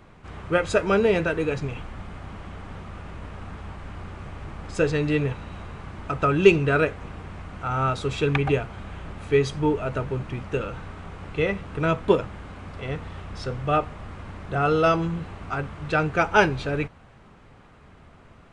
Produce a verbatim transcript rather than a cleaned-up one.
Website mana yang tak ada kat sini? Search engine atau link direct uh, social media, Facebook ataupun Twitter. Okay, kenapa? Yeah. Sebab dalam jangkaan syarikat